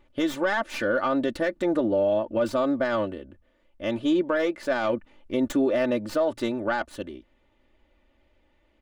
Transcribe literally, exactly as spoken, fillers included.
His rapture on detecting the law was unbounded, and he breaks out into an exulting rhapsody.